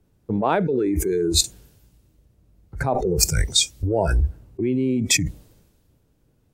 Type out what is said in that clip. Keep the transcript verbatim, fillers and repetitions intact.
My belief is a couple of things. One, we need to